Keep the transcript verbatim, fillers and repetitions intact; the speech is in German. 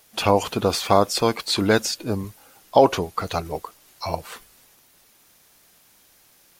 tauchte das Fahrzeug zuletzt im "Auto"-Katalog auf.